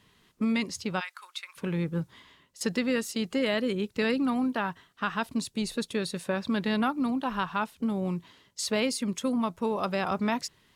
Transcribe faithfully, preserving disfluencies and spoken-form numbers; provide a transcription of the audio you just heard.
mens de var i coachingforløbet. Så det vil jeg sige, det er det ikke. Det er ikke nogen, der har haft en spiseforstyrrelse først, men det er nok nogen, der har haft nogle svage symptomer på at være opmærksom